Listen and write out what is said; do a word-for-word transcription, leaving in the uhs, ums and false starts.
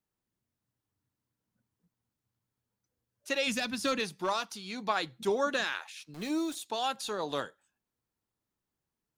Today's episode is brought to you by DoorDash. New sponsor alert.